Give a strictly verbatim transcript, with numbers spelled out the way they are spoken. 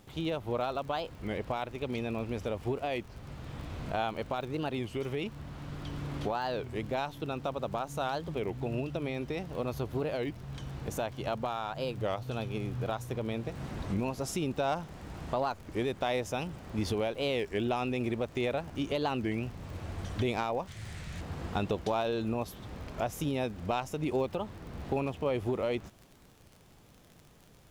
Hier voor allebei. Mijn party caminha nós mestra vooruit. Um, é parte de Marinho Survey. Qual o gasto não estava da base alto, pero conjuntamente o nosso vooruit está aqui aba é gasto aqui drasticamente. Nossa cinta para o detalhe são de zowel é o landing de terra e o landing de água. Anto qual nós assim basta de outro, com nós para vooruit.